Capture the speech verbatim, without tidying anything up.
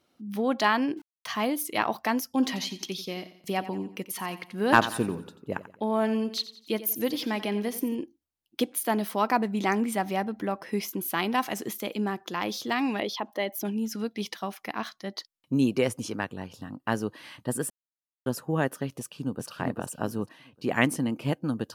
wo dann teils ja auch ganz unterschiedliche Werbung gezeigt wird. Absolut, ja. Und jetzt würde ich mal gerne wissen, gibt es da eine Vorgabe, wie lang dieser Werbeblock höchstens sein darf? Also ist der immer gleich lang? Weil ich habe da jetzt noch nie so wirklich drauf geachtet. Nee, der ist nicht immer gleich lang. Also das ist das Hoheitsrecht des Kinobetreibers. Also die einzelnen Ketten und Betreiber